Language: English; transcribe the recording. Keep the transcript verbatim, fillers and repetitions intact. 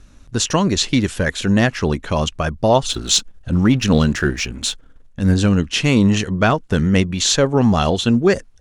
The strongest heat effects are naturally caused by bosses and regional intrusions, and the zone of change about them may be several miles in width.